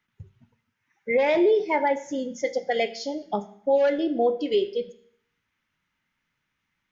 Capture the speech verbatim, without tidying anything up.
Rarely have I seen such a collection of poorly motivated